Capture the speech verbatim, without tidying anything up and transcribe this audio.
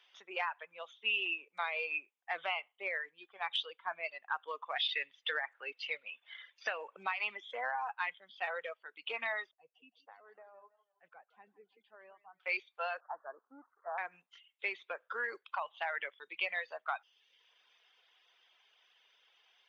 to the app and you'll see my event there, and you can actually come in and upload questions directly to me. So my name is Sarah. I'm from Sourdough for Beginners. I teach sourdough. I've got tons of tutorials on Facebook. I've got a um, Facebook group called Sourdough for Beginners. I've got